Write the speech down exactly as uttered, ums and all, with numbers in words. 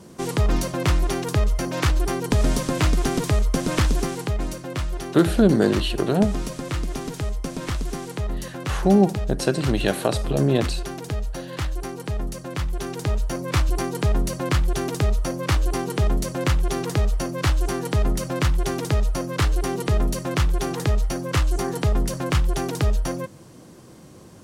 Büffelmilch, oder? Puh, jetzt hätte ich mich ja fast blamiert.